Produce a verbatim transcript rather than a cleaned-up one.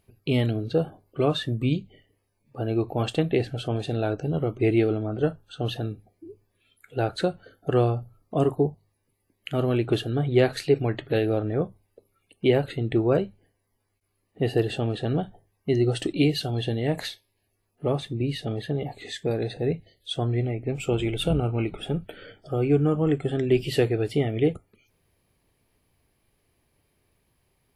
n हुन्छ plus b भनेको constant यसमा समेसन लाग्दैन र भेरिएबल मात्र समेसन लाग्छ र अर्को नर्मल इक्वेसनमा x ले मल्टिप्लाई गर्ने हो x into y यसरी समेसनमा is equals to a summation x plus b summation x square यसरी सम्झिन एकदम सजिलो छ नर्मल इक्वेसन र यो नर्मल इक्वेसन लेखिसकेपछि हामीले